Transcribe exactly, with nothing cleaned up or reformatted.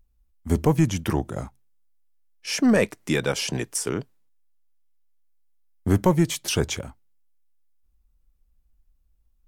Wypowiedź druga. Schmeckt dir das Schnitzel? Wypowiedź trzecia.